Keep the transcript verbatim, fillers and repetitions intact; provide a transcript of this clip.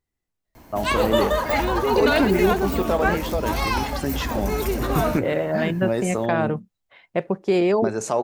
Não, pra ele. oito mil porque eu trabalho em restaurante, tem vinte por cento de desconto. É, ainda Mas assim é são... caro. É porque eu, Mas é salgado.